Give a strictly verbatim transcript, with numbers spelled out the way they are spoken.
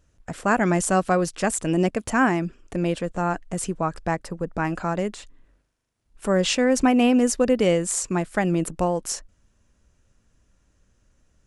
I flatter myself I was just in the nick of time, the Major thought as he walked back to Woodbine Cottage. For as sure as my name is what it is, my friend means a bolt.